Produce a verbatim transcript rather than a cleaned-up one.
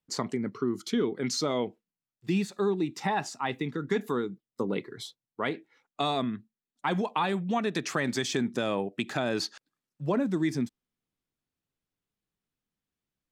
something to prove too. And so these early tests, I think, are good for the Lakers, right? Um, I, w- I wanted to transition, though, because one of the reasons